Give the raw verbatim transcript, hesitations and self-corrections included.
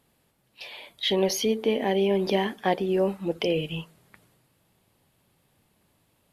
jenoside ariyo njya ariyo mudeli